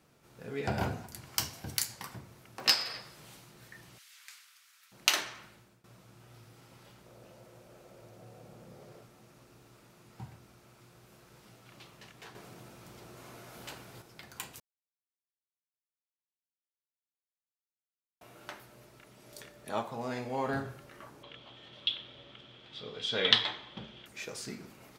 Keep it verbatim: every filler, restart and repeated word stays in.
There we are. Alkaline water. So they say. We shall see.